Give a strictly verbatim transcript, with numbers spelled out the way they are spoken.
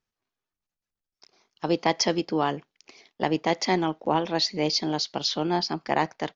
Habitatge habitual: l'habitatge en el qual resideixen les persones amb caràcter